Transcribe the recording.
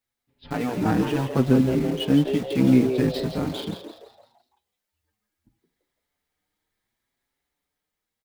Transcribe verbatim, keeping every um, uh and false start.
才有男生或者女生去经历这次战事。